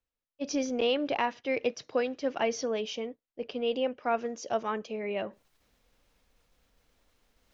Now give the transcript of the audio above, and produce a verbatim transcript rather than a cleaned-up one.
It is named after its point of isolation, the Canadian province of Ontario.